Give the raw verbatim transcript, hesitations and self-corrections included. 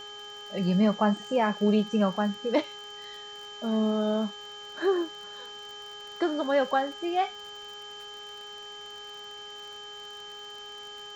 呃也没有关系啊，狐狸精有关系呗。呃，跟什么有关系耶？